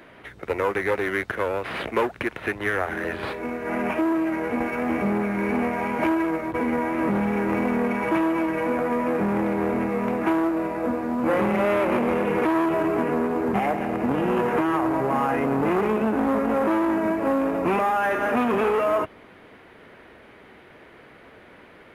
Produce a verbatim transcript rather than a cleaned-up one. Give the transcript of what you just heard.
With an oldie-goldie recall, smoke gets in your eyes.